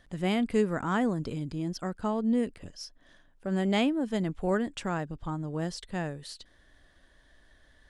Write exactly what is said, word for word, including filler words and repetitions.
The Vancouver Island Indians are called Nootkas, from the name of an important tribe upon the west coast.